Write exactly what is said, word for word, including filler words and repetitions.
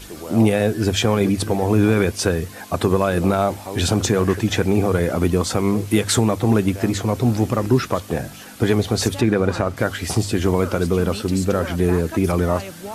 Mně ze všeho nejvíc pomohly dvě věci. A to byla jedna, že jsem přijel do té Černé Hory a viděl jsem, jak jsou na tom lidi, kteří jsou na tom opravdu špatně. Protože my jsme si v těch devadesátkách všichni stěžovali, tady byly rasové vraždy a týrali nás.